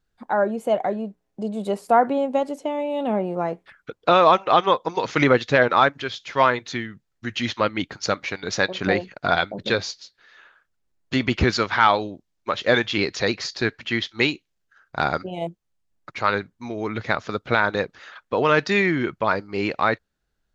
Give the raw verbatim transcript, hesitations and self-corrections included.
Or you said, are you, did you just start being vegetarian? Or are you like, Uh, I'm I'm not I'm not fully vegetarian. I'm just trying to reduce my meat consumption okay, essentially. Um, okay, just be because of how much energy it takes to produce meat. Um, yeah, I'm trying to more look out for the planet. But when I do buy meat, I